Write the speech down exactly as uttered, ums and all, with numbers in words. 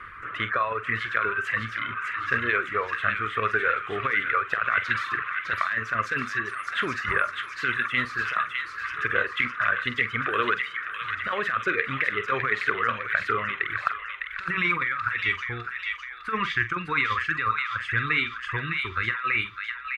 提高军事交流的层级，甚至有有传出说这个国会有加大支持，在法案上甚至触及了是不是军事上这个军呃军舰停泊的问题。那我想这个应该也都会是我认为反作用力的一环。张天麟委员还指出，纵使中国有十九大权力重组的压力，